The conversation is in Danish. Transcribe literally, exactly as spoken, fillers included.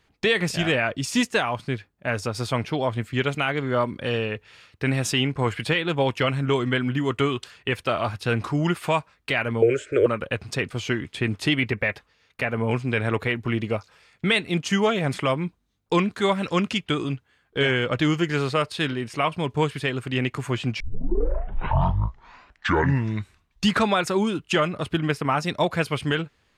Det, jeg kan sige, ja. det er, i sidste afsnit, altså sæson to, afsnit fire, der snakkede vi om øh, den her scene på hospitalet, hvor John han lå imellem liv og død, efter at have taget en kugle for Gerda Mogensen under et attentatforsøg til en tv-debat. Gerda Mogensen, den her lokalpolitiker. Men en tyver i hans lomme undgjorde, han undgik døden. Øh, og det udviklede sig så til et slagsmål på hospitalet, fordi han ikke kunne få sin... John. Mm. De kommer altså ud, John og spillemester Martin og Kasper Schmel,